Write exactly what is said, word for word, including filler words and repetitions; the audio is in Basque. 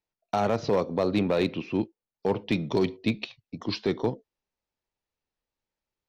Arazoak baldin badituzu, hortik goitik ikusteko.